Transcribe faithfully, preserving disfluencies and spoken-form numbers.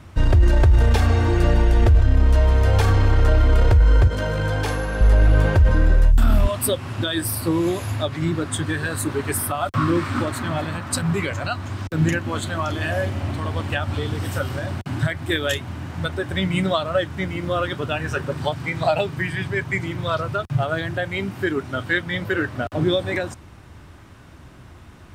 What's up guys? तो अभी बज चुके हैं सुबह के साथ। लोग पहुंचने वाले हैं चंडीगढ़, है ना? चंडीगढ़ पहुंचने वाले हैं। थोड़ा बहुत कैब ले लेके चल रहे हैं। थक के भाई, मैं तो इतनी नींद मारा ना, इतनी नींद मारा कि बता नहीं सकता। बहुत नींद मारा, बीच बीच में इतनी नींद मारा था। आधा घंटा नींद, फिर उठना, फिर नींद, फिर उठना। अभी और मेरे ख्याल